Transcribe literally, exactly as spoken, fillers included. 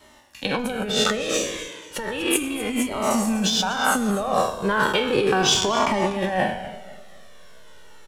In unserem Gespräch verrät sie mir, wie sie aus diesem schwarzen Loch nach Ende ihrer Sportkarriere